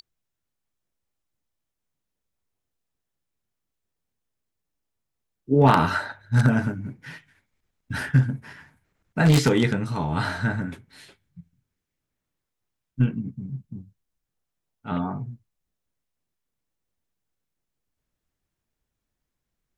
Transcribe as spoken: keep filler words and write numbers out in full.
哇，那你手艺很好啊。嗯嗯嗯嗯啊